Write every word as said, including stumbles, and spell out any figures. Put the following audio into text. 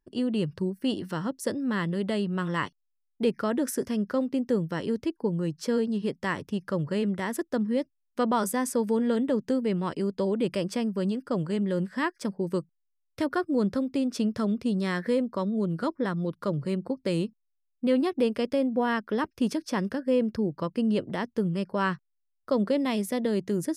ưu điểm thú vị và hấp dẫn mà nơi đây mang lại. Để có được sự thành công tin tưởng và yêu thích của người chơi như hiện tại thì cổng game đã rất tâm huyết và bỏ ra số vốn lớn đầu tư về mọi yếu tố để cạnh tranh với những cổng game lớn khác trong khu vực. Theo các nguồn thông tin chính thống thì nhà game có nguồn gốc là một cổng game quốc tế. Nếu nhắc đến cái tên Boa Club thì chắc chắn các game thủ có kinh nghiệm đã từng nghe qua. Cổng game này ra đời từ rất